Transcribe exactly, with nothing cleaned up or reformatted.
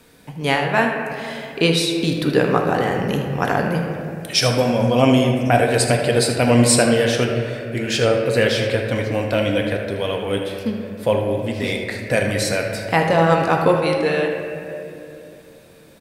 nyelve, és így tud önmaga lenni, maradni. És abban van valami, már hogy ezt megkérdeztem, valami személyes, hogy végülis az első kettő, amit mondtál, mind a kettő valahogy hm. falu, vidék, természet. Hát a, a Covid